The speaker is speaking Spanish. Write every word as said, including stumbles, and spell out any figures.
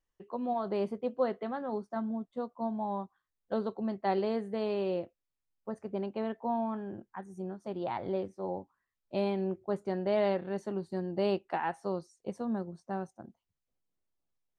como de ese tipo de temas, me gusta mucho como los documentales de, pues que tienen que ver con asesinos seriales o en cuestión de resolución de casos. Eso me gusta bastante.